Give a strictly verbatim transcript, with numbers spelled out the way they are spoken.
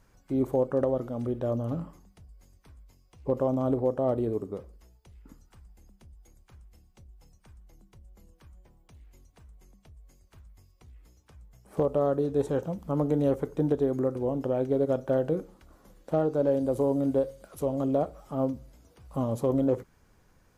ഈ ഫോട്ടോയുടെ work complete ആവുന്നതാണ്. ഫോട്ടോ നാല് ഫോട്ടോ ആഡ് ചെയ്ത് കൊടുക്കുക. ഫോട്ടോ ആഡ് ചെയ്ത ശേഷം നമുക്കിനി എഫക്റ്റിൻ്റെ ടേബിളിലോട്ട് പോകാം. ഡ്രാഗ് ചെയ്ത് കറക്റ്റായിട്ട് താഴത്തെ ലൈനിൻ്റെ സോങ്ങിൻ്റെ സോങ്ങല്ല ആ സോങ്ങിൻ്റെ